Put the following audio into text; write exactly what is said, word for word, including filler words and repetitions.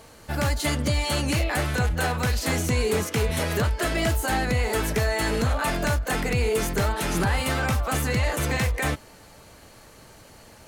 Хочет деньги, а кто-то больше сиськи. Кто-то бьет советское, ну а кто-то Кристо. Знай, Европа светская, как...